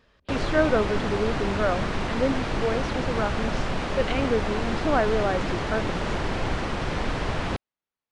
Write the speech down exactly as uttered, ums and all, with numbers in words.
He strode over to the weeping girl, and in his voice was a roughness that angered me until I realized his purpose.